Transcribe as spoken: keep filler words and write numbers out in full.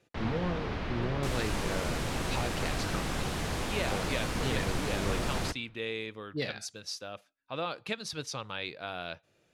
More, more like uh, podcast comedy. Yeah, or, yeah, yeah, yeah, yeah. Like Tom, Steve, Dave, or yeah. Kevin Smith stuff. Although Kevin Smith's on my uh,